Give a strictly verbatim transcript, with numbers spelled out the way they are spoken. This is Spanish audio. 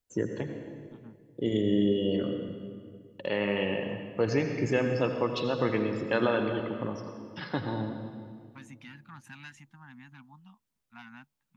siete. Ujú. Y eh, pues sí, quisiera empezar por China porque ni siquiera la de México conozco. Pues si quieres conocer las siete maravillas del mundo, la verdad,